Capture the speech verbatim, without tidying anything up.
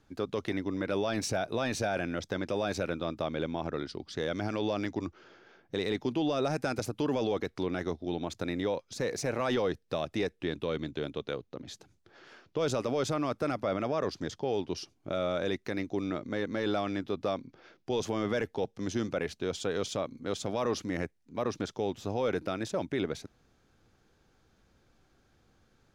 To, toki niin kuin meidän lainsä, lainsäädännöstä ja mitä lainsäädäntö antaa meille mahdollisuuksia. Ja mehän ollaan niin kuin, eli, eli kun tullaan, lähdetään tästä turvaluokittelun näkökulmasta, niin jo se, se rajoittaa tiettyjen toimintojen toteuttamista. Toisaalta voi sanoa, että tänä päivänä varusmieskoulutus, ää, eli niin kuin me, meillä on niin tota, Puolustusvoimien verkko-oppimisympäristö, jossa, jossa, jossa varusmiehet, varusmieskoulutusta hoidetaan, niin se on pilvessä.